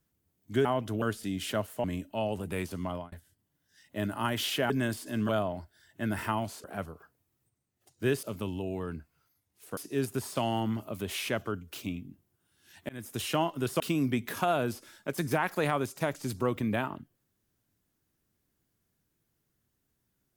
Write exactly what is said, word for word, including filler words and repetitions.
Good and mercy shall follow me all the days of my life, and I shall goodness and dwell in the house forever. This of the Lord first is the psalm of the shepherd king. And it's the psalm, the psalm king because that's exactly how this text is broken down.